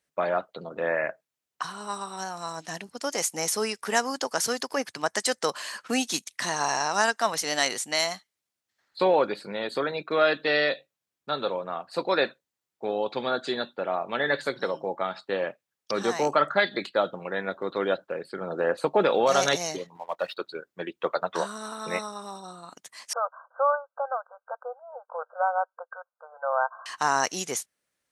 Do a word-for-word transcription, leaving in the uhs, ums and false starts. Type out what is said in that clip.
ぱいあったので、ああ、なるほどですね。そういうクラブとかそういうとこ行くとまたちょっと雰囲気変わるかもしれないですね。そうですね、それに加えて、なんだろうな、そこでこう友達になったら、まあ、連絡先とかうん。交換して、その旅はい。行から帰ってきた後も連絡を取り合ったりするので、そこで終わらないっていうええええ。のもまた一つメリットかなとはね。ああ、そう、そういったのをきっかけに、こう繋がってくっていうのは、ああ、いいです